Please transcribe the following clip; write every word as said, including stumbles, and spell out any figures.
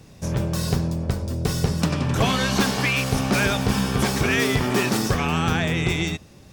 Corners and beats them to claim his pride.